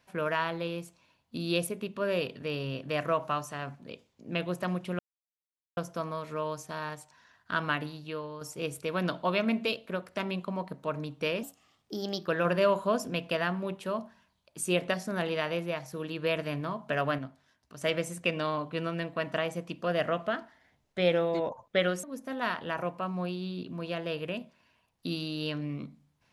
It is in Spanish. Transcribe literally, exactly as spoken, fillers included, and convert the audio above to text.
florales y ese tipo de, de, de ropa. O sea, de- me gusta mucho los tonos rosas, amarillos, este, bueno, obviamente creo que también como que por mi tez y mi color de ojos me queda mucho ciertas tonalidades de azul y verde, ¿no? Pero bueno, pues hay veces que no, que uno no encuentra ese tipo de ropa, pero, pero sí me gusta la, la ropa muy, muy alegre y, mm,